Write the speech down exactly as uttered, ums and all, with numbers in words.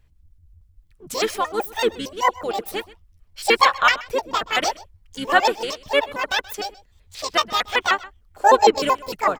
যে সংস্থায় বিনিয়োগ করেছে সেটা আর্থিক ব্যাপারে কিভাবে হেরফের ঘটাচ্ছে সেটা দেখাটা খুবই বিরক্তিকর।